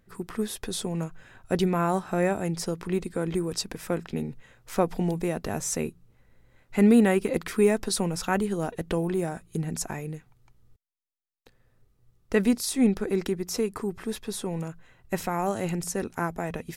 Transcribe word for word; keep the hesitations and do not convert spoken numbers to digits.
Q plus personer og de meget højreorienterede politikere lyver til befolkningen for at promovere deres sag. Han mener ikke, at queer-personers rettigheder er dårligere end hans egne. Davids syn på L G B T Q plus personer er farvet af, at han selv arbejder i